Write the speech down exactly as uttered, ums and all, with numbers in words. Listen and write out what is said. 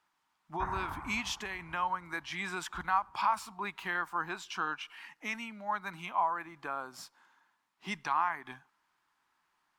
will live each day knowing that Jesus could not possibly care for his church any more than he already does. He died